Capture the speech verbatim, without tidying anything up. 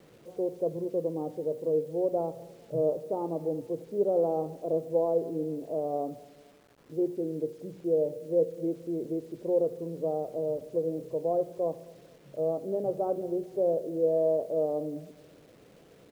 odstotka bruto domačega proizvoda. Sama bom podpirala razvoj in večje investicije, več, večji, večji proračun za slovensko vojsko. Ne nazadnje, veste, je